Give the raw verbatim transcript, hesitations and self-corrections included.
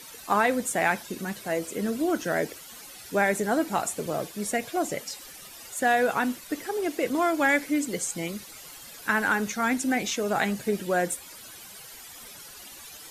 I would say I keep my clothes in a wardrobe, whereas in other parts of the world you say closet. So I'm becoming a bit more aware of who's listening, and I'm trying to make sure that I include words